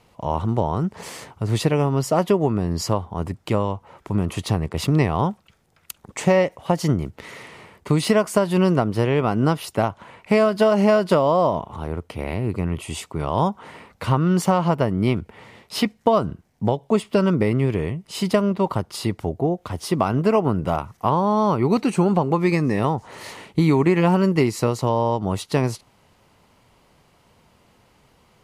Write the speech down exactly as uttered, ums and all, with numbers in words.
어, 한번 도시락을 한번 싸줘보면서 어, 느껴보면 좋지 않을까 싶네요. 최화진님, 도시락 싸주는 남자를 만납시다. 헤어져 헤어져. 아, 이렇게 의견을 주시고요. 감사하다님, 십 번 먹고 싶다는 메뉴를 시장도 같이 보고 같이 만들어 본다. 아, 요것도 좋은 방법이겠네요. 이 요리를 하는 데 있어서 뭐 시장에서